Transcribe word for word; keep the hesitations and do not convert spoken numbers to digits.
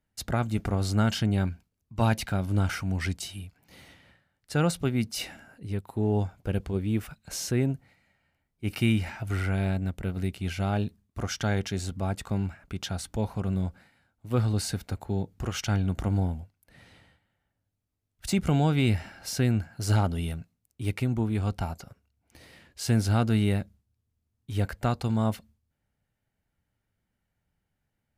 справді про значення батька в нашому житті. Це розповідь, яку переповів син, який вже, на превеликий жаль, прощаючись з батьком під час похорону, виголосив таку прощальну промову. В цій промові син згадує, яким був його тато. Син згадує, як тато мав